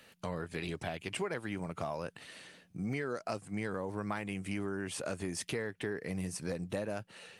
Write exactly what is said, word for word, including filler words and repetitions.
or video package, whatever you want to call it. Mirror of Miro, reminding viewers of his character and his vendetta.